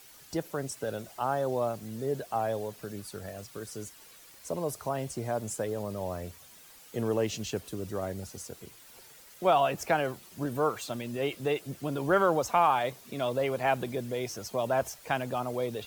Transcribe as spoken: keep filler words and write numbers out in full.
difference that an Iowa, mid-Iowa producer has versus some of those clients you had in, say, Illinois in relationship to a dry Mississippi? Well, it's kind of reversed. I mean, they, they when the river was high, you know, they would have the good basis. Well, that's kind of gone away this